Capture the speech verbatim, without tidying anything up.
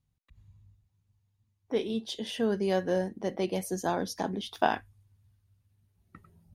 They each assure the other that their guesses are established fact.